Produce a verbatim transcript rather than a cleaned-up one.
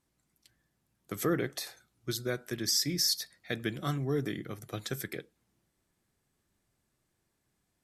The verdict was that the deceased had been unworthy of the pontificate.